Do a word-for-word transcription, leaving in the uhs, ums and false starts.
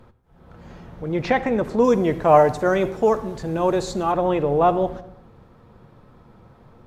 When you're checking the fluid in your car, it's very important to notice not only the level